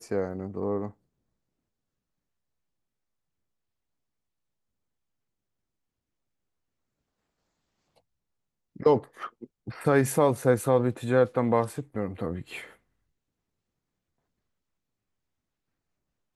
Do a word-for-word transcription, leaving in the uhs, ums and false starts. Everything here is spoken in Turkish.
yani doğru. Yok, sayısal sayısal bir ticaretten bahsetmiyorum tabii ki.